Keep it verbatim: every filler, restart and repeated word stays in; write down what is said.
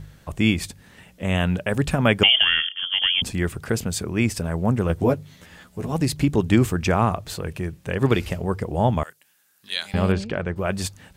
Southeast. And every time I go once a year for Christmas at least, and I wonder, like, what what do all these people do for jobs? Like, it, everybody can't work at Walmart. Yeah. You know, there's guy like, well, I just